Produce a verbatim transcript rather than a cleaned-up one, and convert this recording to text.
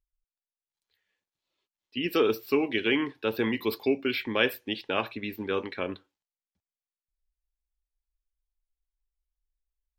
Dieser ist so gering, dass er mikroskopisch meist nicht nachgewiesen werden kann.